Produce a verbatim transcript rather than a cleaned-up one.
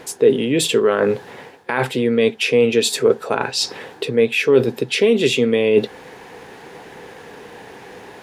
that you used to run after you make changes to a class, to make sure that the changes you made